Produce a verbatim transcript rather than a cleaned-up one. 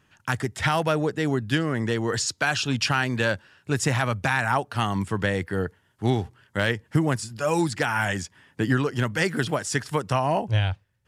I could tell by what they were doing. They were especially trying to, let's say, have a bad outcome for Baker. Ooh, right? Who wants those guys that you're looking, you know, Baker's what, six foot tall? Yeah.